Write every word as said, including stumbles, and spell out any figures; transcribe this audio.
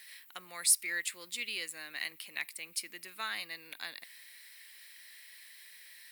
a more spiritual Judaism and connecting to the divine and uh,